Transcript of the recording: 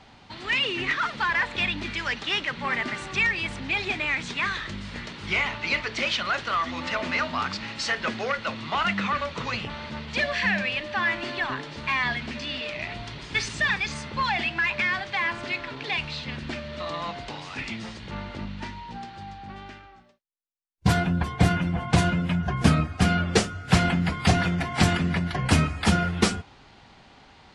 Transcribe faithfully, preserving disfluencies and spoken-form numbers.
Wait, how about us getting to do a gig aboard a mysterious millionaire's yacht? Yeah, the invitation left in our hotel mailbox said to board the Monte Carlo Queen. Do hurry and find the yacht, Alan dear. The sun is spoiling my alabaster complexion. Oh, boy.